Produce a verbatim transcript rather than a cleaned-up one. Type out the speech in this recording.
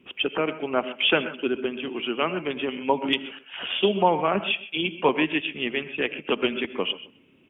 w przetargu na sprzęt, który będzie używany, będziemy mogli sumować i powiedzieć mniej więcej, jaki to będzie koszt.